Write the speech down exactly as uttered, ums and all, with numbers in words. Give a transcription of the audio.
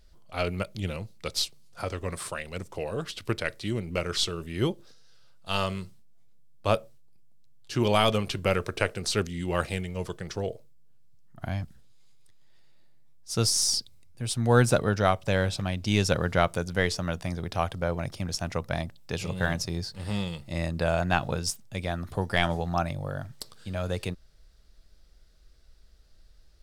I would, you know, that's how they're going to frame it, of course, to protect you and better serve you. Um, but to allow them to better protect and serve you, you are handing over control. Right. So there's some words that were dropped there, some ideas that were dropped that's very similar to things that we talked about when it came to central bank digital mm-hmm. currencies. Mm-hmm. And uh, and that was, again, programmable money where, you know, they can